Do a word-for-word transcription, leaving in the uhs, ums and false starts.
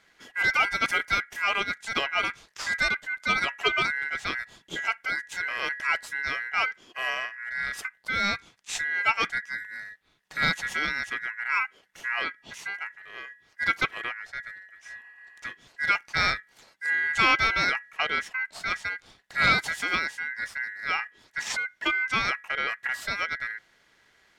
회장님이 절대 피하라겠지만 그대로 필자는 약한다는 것은 이것도 있지만 나중에 난 우리의 삭제의 증가가 되기 대주소에서는 잘 했습니다. 이렇게 바로 아셔야 되는 거죠. 이렇게 인자됨의 역할을 성취하신 대주소장이신 예수님이가 심판자의 역할을 다시 하게 됩니다.